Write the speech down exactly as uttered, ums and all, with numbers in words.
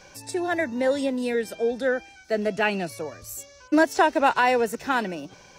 It's two hundred million years older than the dinosaurs. Let's talk about Iowa's economy.